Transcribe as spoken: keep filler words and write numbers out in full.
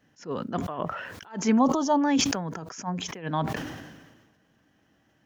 そう、なんか、あ、地元じゃない人もたくさん来てるなって。